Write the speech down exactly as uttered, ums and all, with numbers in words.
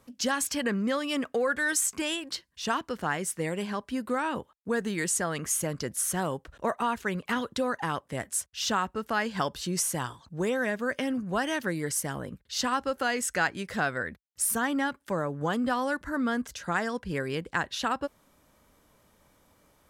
Just hit a million orders stage? Shopify's there to help you grow. Whether you're selling scented soap or offering outdoor outfits, Shopify helps you sell. Wherever and whatever you're selling, Shopify's got you covered. Sign up for a one dollar per month trial period at Shopify.